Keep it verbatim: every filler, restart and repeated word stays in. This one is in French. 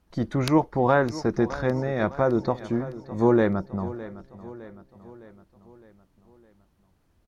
qui toujours pour elle s'était traîné à pas de tortue, volait maintenant.